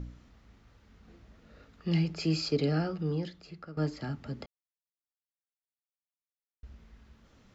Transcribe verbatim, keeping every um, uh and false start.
найти сериал мир дикого запада